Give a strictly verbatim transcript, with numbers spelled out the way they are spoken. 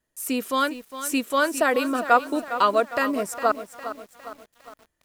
Chiffon chiffon sari म्हाका खूब आवडटा न्हेसपाक.